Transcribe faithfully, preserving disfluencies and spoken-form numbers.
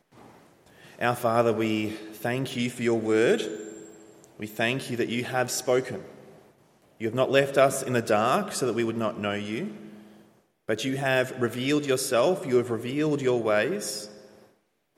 Our Father, we thank you for your word. We thank you that you have spoken. You have not left us in the dark so that we would not know you, but you have revealed yourself, you have revealed your ways,